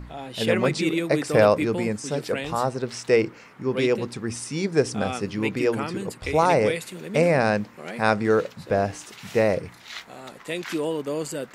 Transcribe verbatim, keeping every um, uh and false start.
Uh, and then once you exhale, you'll be in such a positive state. You will be able to receive this message. You will be able to apply it and have your best day. Thank you all of those that